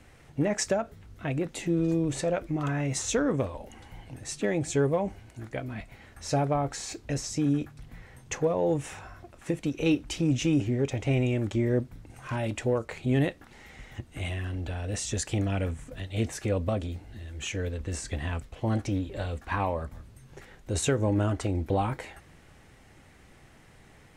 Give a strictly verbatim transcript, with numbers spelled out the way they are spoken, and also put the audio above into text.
Next up, I get to set up my servo, my steering servo. I've got my Savox S C twelve fifty-eight T G here, titanium gear, high torque unit. And uh, this just came out of an eighth scale buggy. I'm sure that this is going to have plenty of power. The servo mounting block